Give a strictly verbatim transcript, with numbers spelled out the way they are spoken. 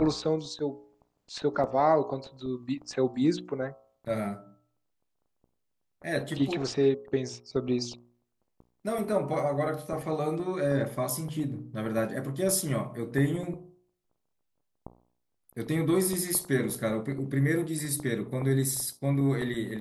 evolução do seu, do seu cavalo, quanto do, do seu bispo, né? Uhum. É, tipo... O que, que você pensa sobre isso? Não, então, po- agora que tu tá falando, é, faz sentido, na verdade. É porque assim, ó, eu tenho, eu tenho dois desesperos, cara. O, pri- o primeiro desespero, quando eles, quando ele,